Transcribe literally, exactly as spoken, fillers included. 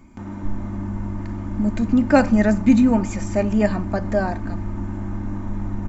мы тут никак не разберемся с олегом подарков